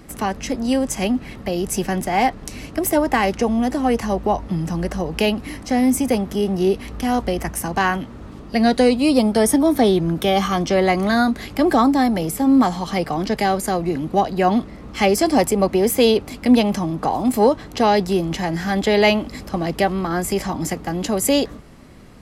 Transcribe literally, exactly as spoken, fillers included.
發出邀請俾持份者，咁社會大眾咧都可以透過唔同嘅途徑將施政建議交俾特首辦。另外，對於應對新冠肺炎嘅限聚令啦，咁港大微生物學系講座教授袁國勇喺商台節目表示，咁認同港府再延長限聚令同埋禁晚市堂食等措施。